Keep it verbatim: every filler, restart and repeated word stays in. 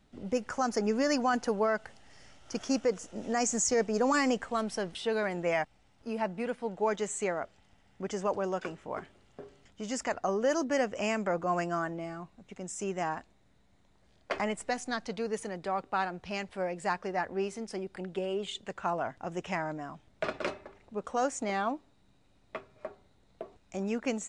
big clumps, and you really want to work to keep it nice and syrupy. You don't want any clumps of sugar in there. You have beautiful, gorgeous syrup, which is what we're looking for. You just got a little bit of amber going on now, if you can see that. And it's best not to do this in a dark bottom pan for exactly that reason, so you can gauge the color of the caramel. We're close now. And you can